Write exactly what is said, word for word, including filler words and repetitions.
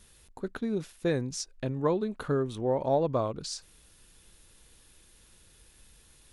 Quickly the fins and rolling curves were all about us.